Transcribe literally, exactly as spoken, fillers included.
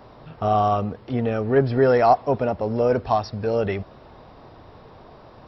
Um, you know, ribs really open up a load of possibility.